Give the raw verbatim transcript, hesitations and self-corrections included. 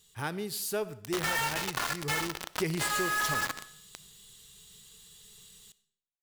हामी सब देहधारी जीवहरू केही सोच्छौँ।